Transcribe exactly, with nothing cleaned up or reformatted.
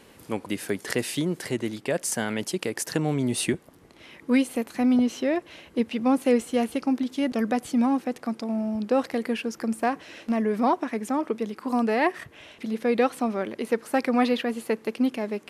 Donc des feuilles très fines, très délicates, c'est un métier qui est extrêmement minutieux. Oui, c'est très minutieux. Et puis bon, c'est aussi assez compliqué dans le bâtiment, en fait, quand on dore quelque chose comme ça. On a le vent, par exemple, ou bien les courants d'air, puis les feuilles d'or s'envolent. Et c'est pour ça que moi, j'ai choisi cette technique avec